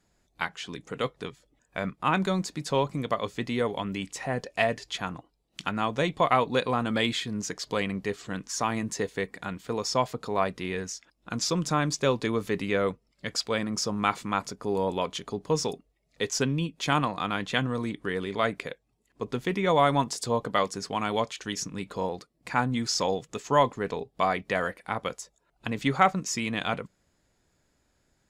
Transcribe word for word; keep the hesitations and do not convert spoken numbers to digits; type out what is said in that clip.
actually productive. Um, I'm going to be talking about a video on the TED Ed channel. And now they put out little animations explaining different scientific and philosophical ideas, and sometimes they'll do a video explaining some mathematical or logical puzzle. It's a neat channel and I generally really like it. But the video I want to talk about is one I watched recently called Can You Solve the Frog Riddle by Derek Abbott. And if you haven't seen it, I'd